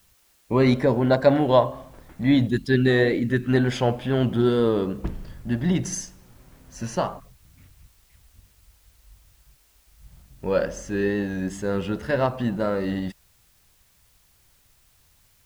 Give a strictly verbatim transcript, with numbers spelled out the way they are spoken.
Ouais, Hikaru Nakamura. Lui, il détenait, il détenait le champion de, de Blitz. C'est ça. Ouais, c'est, c'est un jeu très rapide, hein. Il